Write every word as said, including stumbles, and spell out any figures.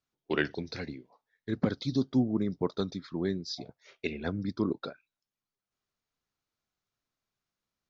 Por el contrario, el partido tuvo una importante influencia en el ámbito local.